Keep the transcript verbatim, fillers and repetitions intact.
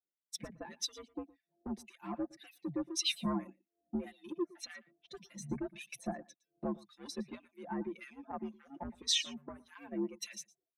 Das Ganze einzurichten und die Arbeitskräfte dürfen sich freuen. Mehr Lebenszeit statt lästiger Peakzeit. Doch große Firmen wie I B M haben Homeoffice schon vor Jahren getestet.